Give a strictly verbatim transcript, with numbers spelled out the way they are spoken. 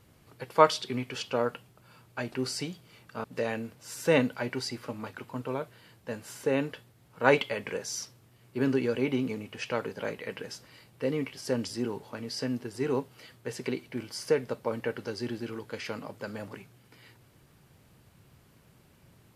At first you need to start I two C, uh, then send I two C from microcontroller, then send write address. Even though you're reading, you need to start with write address. Then you need to send zero. When you send the zero, basically it will set the pointer to the zero zero location of the memory.